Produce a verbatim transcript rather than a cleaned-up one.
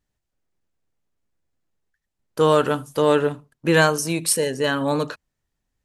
Doğru, doğru. Biraz yükseğiz yani onu